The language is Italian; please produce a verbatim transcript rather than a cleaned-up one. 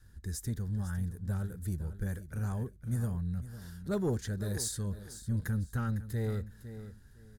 The State of Mind dal vivo per Raul Midon. La voce adesso di un cantante